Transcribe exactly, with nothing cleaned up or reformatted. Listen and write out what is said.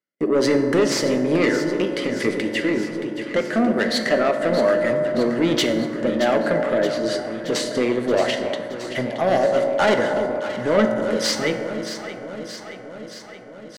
It was in this same year, eighteen fifty-three, that Congress cut off from Oregon the region that now comprises the state of Washington, and all of Idaho north of the Snake River.